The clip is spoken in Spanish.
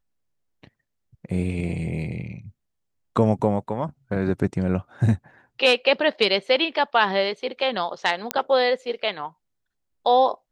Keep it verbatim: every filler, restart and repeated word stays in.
Eh, ¿cómo, cómo, cómo? A ver, repetímelo. ¿Qué, qué prefieres? ¿Ser incapaz de decir que no? O sea, nunca poder decir que no. O